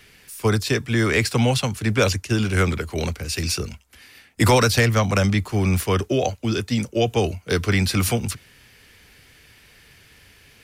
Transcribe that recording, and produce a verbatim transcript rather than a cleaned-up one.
få det til at blive ekstra morsomt, for det bliver altså kedeligt at høre om det der coronapas hele tiden. I går der talte vi om, hvordan vi kunne få et ord ud af din ordbog øh, på din telefon.